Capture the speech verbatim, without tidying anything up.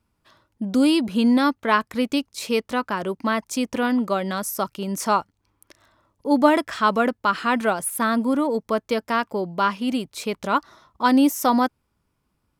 दुई भिन्न प्राकृतिक क्षेत्रका रूपमा चित्रण गर्न सकिन्छ, उबडखाबड पाहाड र साँघुरो उपत्यकाको बाहिरी क्षेत्र अनि समतल